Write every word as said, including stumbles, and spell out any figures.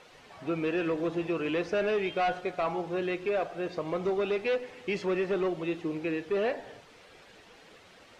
जो मेरे लोगों से जो रिलेशन है विकास के कामों को लेके, अपने संबंधों को लेके, इस वजह से लोग मुझे चुन के देते हैं।